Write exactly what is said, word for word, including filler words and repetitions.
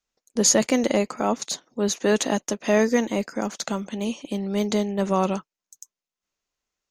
The second aircraft was built at the Peregrine Aircraft Company in Minden, Nevada.